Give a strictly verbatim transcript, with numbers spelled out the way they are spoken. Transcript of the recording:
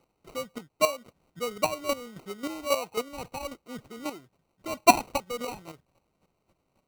construcción del baile del ingeniero con una tal Uchulú. ¿Qué pasa, peruanos?